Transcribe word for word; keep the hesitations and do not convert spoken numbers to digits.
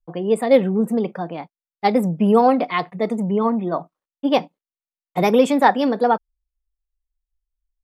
Okay, ये सारे rules में लिखा गया है, that is beyond act, that is beyond law, ठीक है। रेगुलेशंस आती है मतलब आप